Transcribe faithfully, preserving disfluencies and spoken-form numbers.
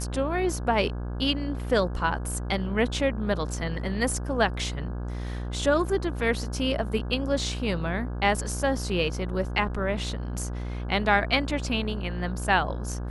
Stories by Eden Phillpotts and Richard Middleton in this collection show the diversity of the English humor as associated with apparitions, and are entertaining in themselves.